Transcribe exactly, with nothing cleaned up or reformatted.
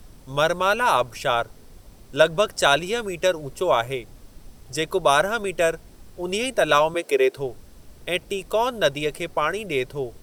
मरमाला आबशारु लॻिभॻि चालीह मीटर ऊचो आहे जेको ॿारहं मीटर उन्हीअ तलाउ में किरे थो ऐं टीकॉन नदीअ खे पाणी ॾिए थो।